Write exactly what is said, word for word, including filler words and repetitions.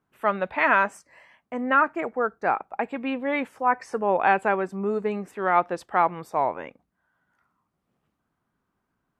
from the past and not get worked up. I could be very flexible as I was moving throughout this problem solving.